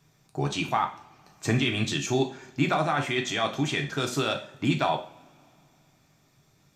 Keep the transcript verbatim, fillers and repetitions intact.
国际化。陈建明指出，离岛大学只要凸显特色，离岛